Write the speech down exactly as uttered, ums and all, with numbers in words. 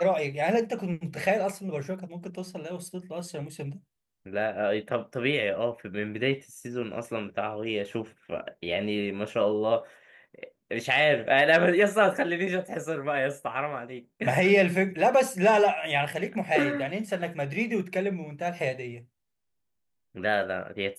ايه رايك؟ يعني هل انت كنت متخيل اصلا ان برشلونه كانت ممكن توصل لا وصلت له اصلا الموسم ده؟ لا، آه، طب طبيعي، اه في من بداية السيزون اصلا بتاعه، هي شوف يعني ما شاء الله. مش عارف انا يا اسطى، ما تخلينيش اتحصر بقى يا اسطى، حرام عليك. ما هي الفكره، لا بس لا لا يعني خليك محايد، يعني انسى انك مدريدي وتتكلم بمنتهى الحياديه. لا لا، هي